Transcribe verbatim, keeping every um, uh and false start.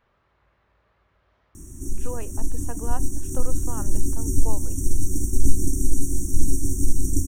Джой, а ты согласна, что Руслан бестолковый?